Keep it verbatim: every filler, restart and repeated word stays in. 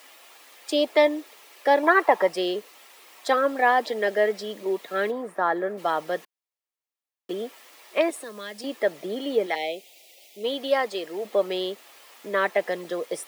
चेतन कर्नाटक जे चामराजनगर जी ॻोठाणी ज़ालुनि बाबति ऐं समाजी तब्दीलीअ लाइ मीडिया जे रूप में नाटकनि जो